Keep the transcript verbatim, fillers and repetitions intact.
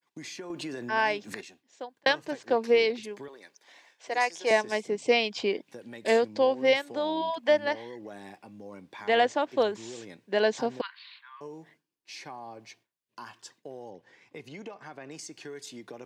Ai, são tantas que eu vejo. Será que é a mais recente? Eu tô vendo The, La The Last of Us. The Last of Us.